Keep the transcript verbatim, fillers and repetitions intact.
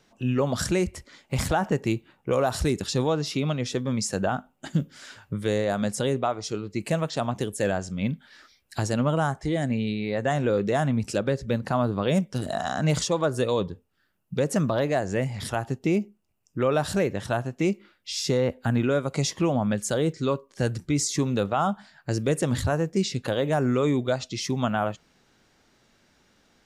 לא מחליט, החלטתי לא להחליט. תחשבו על זה שאם אני יושב במסעדה, והמלצרית באה ושואלת אותי, כן בבקשה, מה תרצה להזמין? אז אני אומר לה, תראי, אני עדיין לא יודע, אני מתלבט בין כמה דברים, אני אחשוב על זה עוד. בעצם ברגע הזה החלטתי לא להחליט, החלטתי שאני לא אבקש כלום, המלצרית לא תדפיס שום דבר, אז בעצם החלטתי שכרגע לא יוגשתי שום מנה לשולחן.